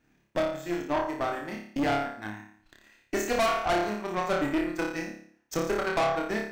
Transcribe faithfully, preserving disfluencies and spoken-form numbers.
पंचशील नौ के बारे में याद रखना है। इसके बाद आइए हम लोग थोड़ा सा डिटेल में चलते हैं। सबसे पहले बात करते हैं